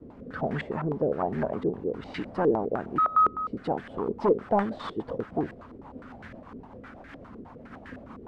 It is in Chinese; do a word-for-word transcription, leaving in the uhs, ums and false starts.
同学他们在玩哪一种游戏？再来玩一个游戏叫做剪刀石头布。